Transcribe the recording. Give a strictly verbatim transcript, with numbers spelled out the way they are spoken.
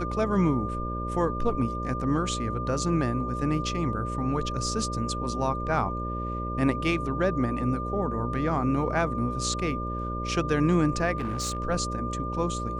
A clever move, for it put me at the mercy of a dozen men within a chamber from which assistance was locked out, and it gave the red men in the corridor beyond no avenue of escape should their new antagonists press them too closely.